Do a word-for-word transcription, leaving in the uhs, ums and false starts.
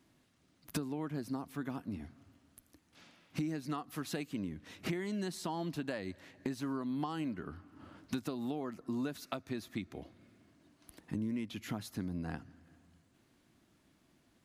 The Lord has not forgotten you. He has not forsaken you. Hearing this psalm today is a reminder that the Lord lifts up his people. And you need to trust him in that.